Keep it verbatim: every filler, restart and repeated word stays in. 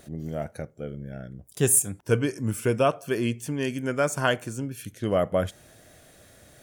mülakatların yani. Kesin. Tabii müfredat ve eğitimle ilgili nedense herkesin bir fikri var. Baş...